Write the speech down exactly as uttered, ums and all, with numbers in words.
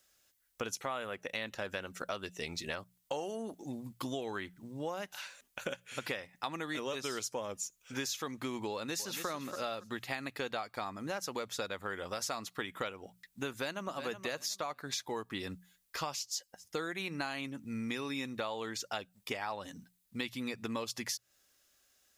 But it's probably like the anti-venom for other things, you know? Oh, glory. What? Okay, I'm going to read this. I love this, the response. This from Google, and this well, is this from, is from uh, Britannica dot com. I mean, that's a website I've heard of. That sounds pretty credible. The venom, the venom of a Deathstalker of scorpion costs thirty-nine million dollars a gallon, making it the most expensive